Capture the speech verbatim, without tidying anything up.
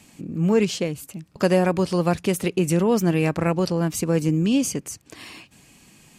море счастья. Когда я работала в оркестре Эдди Рознера, я проработала там всего один месяц,